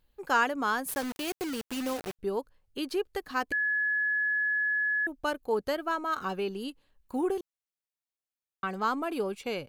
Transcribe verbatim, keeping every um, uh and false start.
કાળમાં સંકેતલિપિનો ઉપયોગ ઇજિપ્ત ખાતે ઉપર કોતરવામાં આવેલી ગૂઢ જાણવા મળ્યો છે.